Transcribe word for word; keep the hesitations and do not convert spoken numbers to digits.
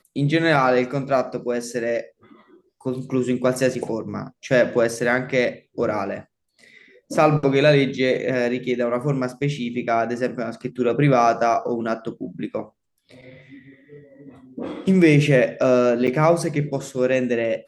In generale il contratto può essere concluso in qualsiasi forma, cioè può essere anche orale, salvo che la legge eh, richieda una forma specifica, ad esempio una scrittura privata o un atto pubblico. Invece, eh, le cause che possono rendere